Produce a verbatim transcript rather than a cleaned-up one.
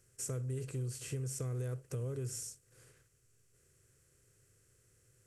saber que os times são aleatórios.